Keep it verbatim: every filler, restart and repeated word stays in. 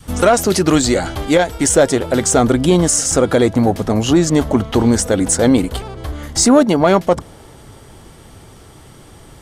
Здравствуйте, друзья! Я писатель Александр Генис с сорокалетним опытом в жизни в культурной столице Америки. Сегодня в моем подкасте